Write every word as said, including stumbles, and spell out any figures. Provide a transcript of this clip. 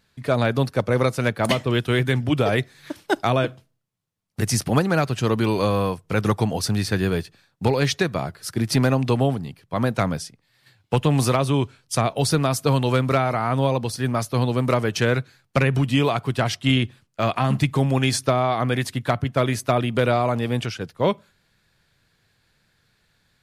Digitálna jednotka prevracania kabátov, je to jeden budaj, ale veď si spomeňme na to, čo robil uh, pred rokom osemdesiatdeväť. Bol eštebák s krycím menom Domovník, pamätáme si. Potom zrazu sa osemnásteho novembra ráno alebo sedemnásteho novembra večer prebudil ako ťažký uh, antikomunista, americký kapitalista, liberál a neviem čo všetko.